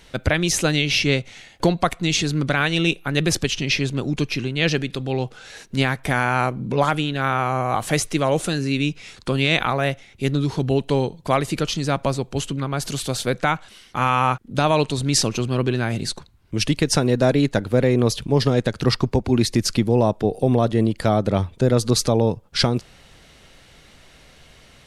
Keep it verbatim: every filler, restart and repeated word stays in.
premyslenejšie, kompaktnejšie sme bránili a nebezpečnejšie sme útočili. Nie, že by to bolo nejaká lavína a festival ofenzívy, to nie, ale jednoducho bol to kvalifikačný zápas o postup na majstrovstvá sveta a dávalo to zmysel, čo sme robili na ihrisku. Vždy, keď sa nedarí, tak verejnosť možno aj tak trošku populisticky volá po omladení kádra. Teraz dostalo šancu